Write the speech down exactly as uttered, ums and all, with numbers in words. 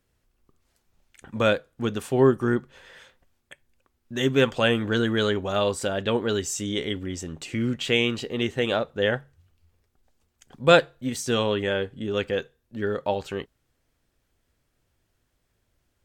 But with the forward group, they've been playing really, really well, so I don't really see a reason to change anything up there. But you still, you know, you look at your alternate